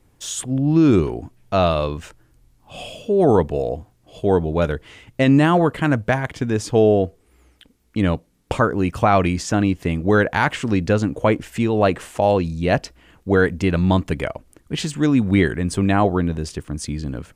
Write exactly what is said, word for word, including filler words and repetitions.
slew of horrible, horrible weather. And now we're kind of back to this whole, you know, partly cloudy, sunny thing where it actually doesn't quite feel like fall yet, where it did a month ago, which is really weird. And so now we're into this different season of